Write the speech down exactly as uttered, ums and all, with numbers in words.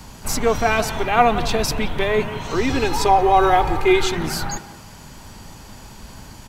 to go fast, but out on the Chesapeake Bay or even in saltwater applications,